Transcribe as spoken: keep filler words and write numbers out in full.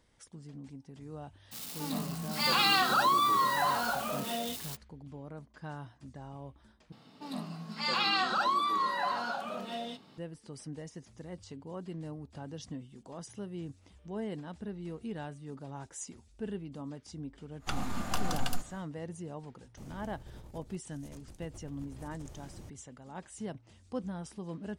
ekskluzivnog intervjua koji je za kratkog boravka dao devetsto osamdeset treće. godine u tadašnjoj Jugoslaviji. Voja je napravio i razvio Galaksiju, prvi domaći mikroračunar. Sam verzija ovog računara opisana je u specijalnom izdanju časopisa Galaksija pod naslovom